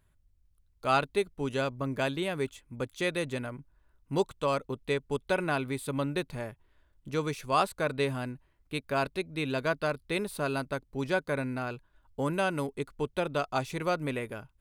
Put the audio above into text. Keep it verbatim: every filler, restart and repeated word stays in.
ਕਾਰਤਿਕ ਪੂਜਾ ਬੰਗਾਲੀਆਂ ਵਿੱਚ ਬੱਚੇ ਦੇ ਜਨਮ, ਮੁੱਖ ਤੌਰ ਉੱਤੇ ਪੁੱਤਰ ਨਾਲ ਵੀ ਸਬੰਧਿਤ ਹੈ, ਜੋ ਵਿਸ਼ਵਾਸ ਕਰਦੇ ਹਨ ਕਿ ਕਾਰਤਿਕ ਦੀ ਲਗਾਤਾਰ ਤਿੰਨ ਸਾਲਾਂ ਤੱਕ ਪੂਜਾ ਕਰਨ ਨਾਲ ਉਨ੍ਹਾਂ ਨੂੰ ਇੱਕ ਪੁੱਤਰ ਦਾ ਅਸ਼ੀਰਵਾਦ ਮਿਲੇਗਾ।